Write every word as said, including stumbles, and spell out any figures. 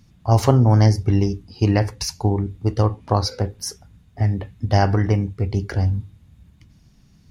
Often known as Billy, he left school without prospects and dabbled in petty crime.